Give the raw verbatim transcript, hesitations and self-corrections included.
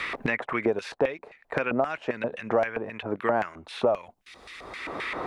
Next we get a stake, cut a notch in it, and drive it into the ground, so.